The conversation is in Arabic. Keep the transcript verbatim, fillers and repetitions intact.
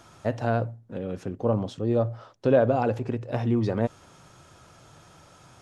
ساعتها آه، في الكره المصريه طلع بقى على فكره اهلي وزمالك